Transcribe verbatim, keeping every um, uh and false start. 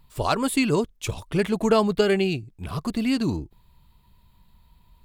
ఫార్మసీలో చాక్లెట్లు కూడా అమ్ముతారని నాకు తెలియదు!